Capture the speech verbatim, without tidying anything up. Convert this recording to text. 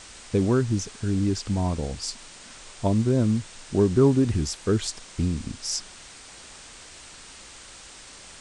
They were his earliest models. On them were builded his first themes.